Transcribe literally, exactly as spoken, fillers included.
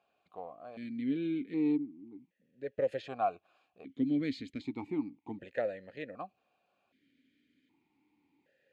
A nivel eh, de profesional, ¿cómo ves esta situación? Complicada, imagino, ¿no?